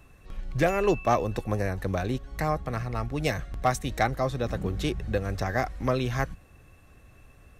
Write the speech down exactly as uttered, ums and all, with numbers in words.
Jangan lupa untuk menyalakan kembali kawat penahan lampunya. Pastikan kau sudah terkunci dengan cara melihat